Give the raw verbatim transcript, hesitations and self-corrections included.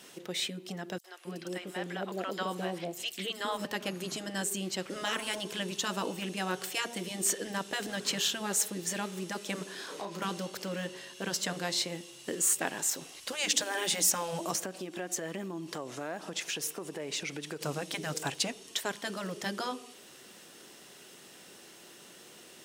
Posiłki na pewno były tutaj meble ogrodowe, wiklinowe, tak jak widzimy na zdjęciach. Maria Niklewiczowa uwielbiała kwiaty, więc na pewno cieszyła swój wzrok widokiem ogrodu, który rozciąga się z tarasu. Tu jeszcze na razie są ostatnie prace remontowe, choć wszystko wydaje się już być gotowe. Kiedy otwarcie? czwartego lutego.